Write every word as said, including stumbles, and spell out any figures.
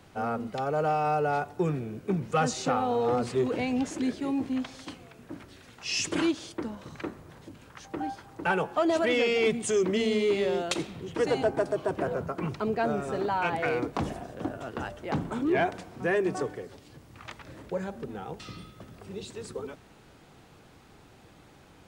Ähm, da, la, la, la. Und, und was schaust du ängstlich um dich? Sprich doch. Sprich. Ah, no. Oh, sprich zu mir. Am ganzen Leib. Yeah. Yeah, then it's okay. What happened now? Finish this one?